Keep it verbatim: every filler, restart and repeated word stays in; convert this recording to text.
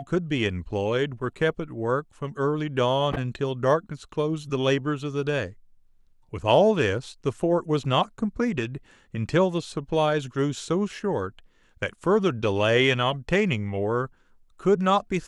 could be employed were kept at work from early dawn until darkness closed the labors of the day. With all this, the fort was not completed until the supplies grew so short that further delay in obtaining more could not be